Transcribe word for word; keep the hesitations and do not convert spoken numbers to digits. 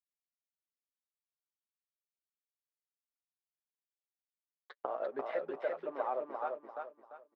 آه، بتحب انت الافلام العربي صح؟